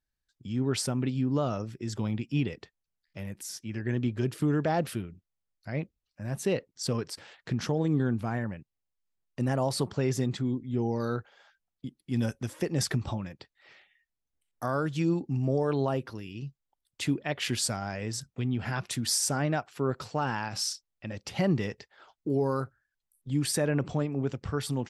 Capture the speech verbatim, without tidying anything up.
you or somebody you love is going to eat it. And it's either going to be good food or bad food, right? And that's it. So it's controlling your environment. And that also plays into your, you know, the fitness component. Are you more likely to exercise when you have to sign up for a class and attend it, or you set an appointment with a personal